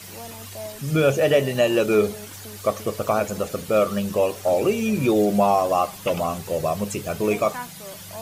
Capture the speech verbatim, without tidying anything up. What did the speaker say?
Myös edellinen levy kaksituhattakahdeksantoista Burning Gold oli jumalattoman kova, mutta sitä tuli kaksi